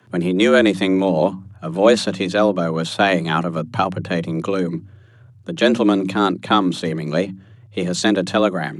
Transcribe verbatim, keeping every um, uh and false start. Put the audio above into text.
When he knew anything more, a voice at his elbow was saying out of a palpitating gloom, "The gentleman can't come, seemingly. He has sent a telegram."